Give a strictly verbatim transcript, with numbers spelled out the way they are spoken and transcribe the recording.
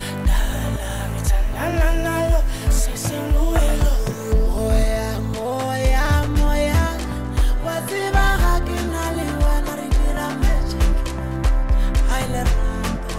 Dala vitana nalo sisi luelo. Moya moya moya waziba hakina liwa na ringira magic. I love